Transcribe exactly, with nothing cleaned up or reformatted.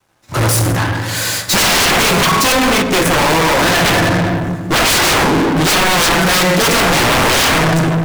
그렇습니다. 자, 우리 박정희님께서 네. 이천오 년에 또